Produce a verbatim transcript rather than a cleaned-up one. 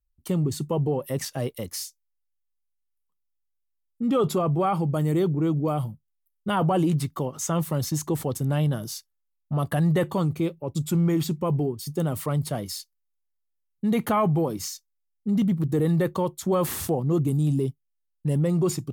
kemgbe Super Bowl X I X. Ndị otu abụọ ahụ banyere egwuregwu ahụ na-agbalị ijikọ San Francisco forty-niners maka ndekọ nke ọtụtụ mmeri Super Bowl site na franchise. Ndị Cowboys, ndị bipụtara ndekọ twelve four n'oge niile, na-eme ngosipụta